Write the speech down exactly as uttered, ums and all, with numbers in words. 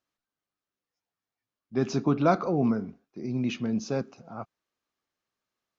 "That's a good luck omen," the Englishman said afterwards.